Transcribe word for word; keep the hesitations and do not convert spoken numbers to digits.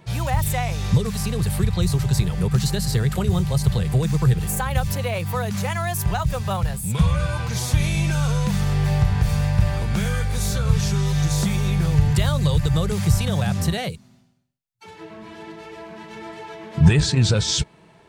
U S A. Moto Casino is a free-to-play social casino. No purchase necessary. twenty-one plus to play. Void where prohibited. Sign up today for a generous welcome bonus. Moto Casino. America's social casino. Download the Moto Casino app today. This is a